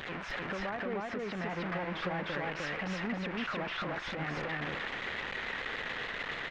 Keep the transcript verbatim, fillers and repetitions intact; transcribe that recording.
The library system had involved libraries, and the research collection expanded.